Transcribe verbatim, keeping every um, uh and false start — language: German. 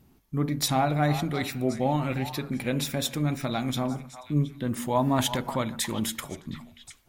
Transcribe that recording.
Nur die zahlreichen durch Vauban errichteten Grenzfestungen verlangsamten den Vormarsch der Koalitionstruppen.